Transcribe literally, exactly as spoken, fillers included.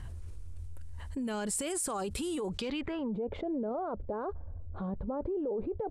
નર્સે સોયથી યોગ્ય રીતે ઇન્જેક્શન ન આપતા હાથમાંથી લોહી